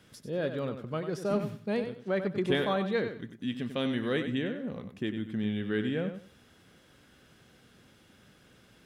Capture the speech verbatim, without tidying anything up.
Yeah, do you want to promote yourself, Nate? Where can people can, find you? You can find me right here on K B O O Community Radio.